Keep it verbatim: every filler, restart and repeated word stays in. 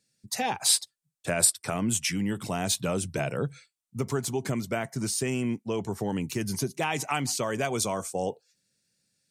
Test. Test comes, junior class does better. The principal comes back to the same low-performing kids and says, guys, I'm sorry, that was our fault.